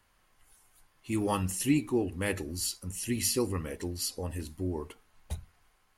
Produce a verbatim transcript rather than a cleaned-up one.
He won three gold medals and three silver medals on his board.